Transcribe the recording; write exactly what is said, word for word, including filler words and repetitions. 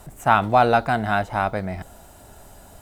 สามวันแล้วกันฮะช้าไปไหมครับ